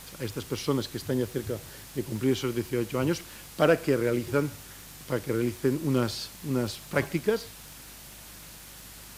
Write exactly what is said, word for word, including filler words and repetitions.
a estas personas que están ya cerca de cumplir esos dieciocho años para que realizan, para que realicen unas, unas prácticas